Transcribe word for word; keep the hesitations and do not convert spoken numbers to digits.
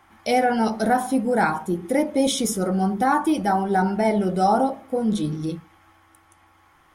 Erano raffigurati tre pesci sormontati da un lambello d'oro con gigli.